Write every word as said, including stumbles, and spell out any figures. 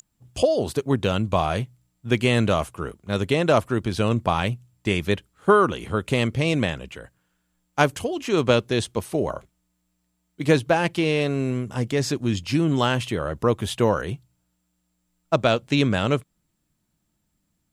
polls that were done by the Gandalf Group. Now, the Gandalf Group is owned by David Hurley, her campaign manager. I've told you about this before because back in, I guess it was June last year, I broke a story about the amount of